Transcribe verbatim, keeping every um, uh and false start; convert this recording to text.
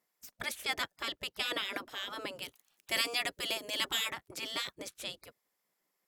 സ്പൃശ്യത കൽപ്പിക്കാനാണ് ഭാവമെങ്കിൽ തിരഞ്ഞെടുപ്പിലെ നിലപാട് ജില്ല നിശ്ചയിക്കും.